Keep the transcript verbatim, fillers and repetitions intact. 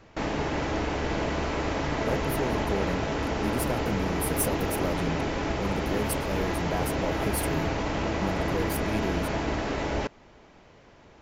Right before recording, we just got the news that Celtics legend, one of the greatest players in basketball history, one of the greatest leaders,